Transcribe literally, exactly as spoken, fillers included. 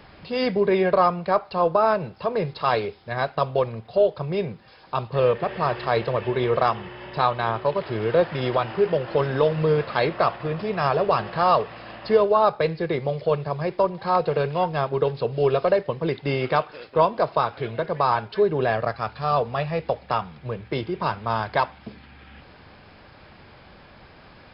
ที่บุรีรัมย์ครับชาวบ้านทะเมนชัยนะฮะตำบลโคกขมิ้นอำเภอพระพลาชัยจังหวัดบุรีรัมย์ชาวนาเขาก็ถือฤกษ์ดีวันพืชมงคลลงมือไถปรับพื้นที่นาและหว่านข้าวเชื่อว่าเป็นสิริมงคลทำให้ต้นข้าวเจริญงอกงามอุดมสมบูรณ์แล้วก็ได้ผลผลิตดีครับพร้อมกับฝากถึงรัฐบาลช่วยดูแลราคาข้าวไม่ให้ตกต่ำเหมือนปีที่ผ่านมาครับ